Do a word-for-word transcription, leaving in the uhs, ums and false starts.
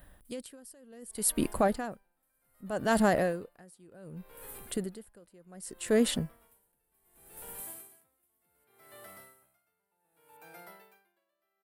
Yet you are so loath to speak quite out. But that I owe, as you own, to the difficulty of my situation.